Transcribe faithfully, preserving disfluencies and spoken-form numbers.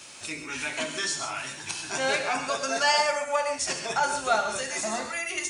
I think Rebecca this high. No, I've got the Mayor of Wellington as well, so this is a really